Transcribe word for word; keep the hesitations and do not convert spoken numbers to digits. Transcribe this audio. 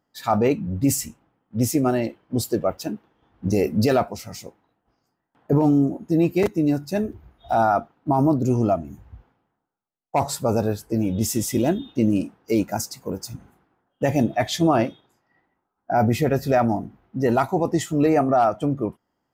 সাবেক DC, DC মানে বুঝতে পারছেন যে জেলা প্রশাসক। এবং তিনি কে? তিনি হচ্ছেন মোহাম্মদ রুহুল আমিন, কক্সবাজারের তিনি ডিসি ছিলেন, তিনি এই কাজটি করেছেন। দেখেন, একসময় বিষয়টা ছিল এমন যে লাখোপতি শুনলেই আমরা চমকে উঠতাম।